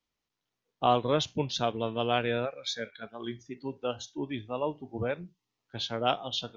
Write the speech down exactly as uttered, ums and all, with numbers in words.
El responsable de l'àrea de recerca de l'Institut d'Estudis de l'Autogovern, que serà el secretari.